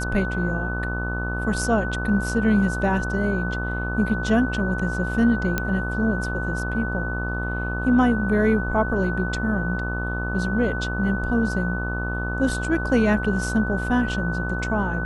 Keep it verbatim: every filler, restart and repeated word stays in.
patriarch. For such, considering his vast age, in conjunction with his affinity and influence with his people, he might very properly be termed, was rich and imposing, though strictly after the simple fashions of the tribe